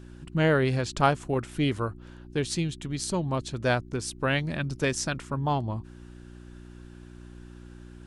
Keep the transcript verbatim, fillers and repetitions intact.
Mary has typhoid fever. There seems to be so much of that this spring, and they sent for Mama.